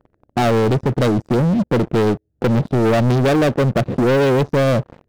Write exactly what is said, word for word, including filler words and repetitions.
a ver esa tradición, porque como su amiga la contagió de esa